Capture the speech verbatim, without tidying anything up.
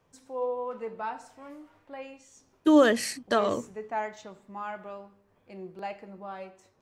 For the bathroom place, Duas, with the touch of marble in black and white.